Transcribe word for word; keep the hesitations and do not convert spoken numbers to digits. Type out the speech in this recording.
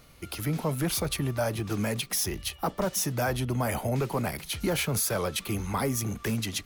e que vem com a versatilidade do Magic Seat, a praticidade do My Honda Connect e a chancela de quem mais entende de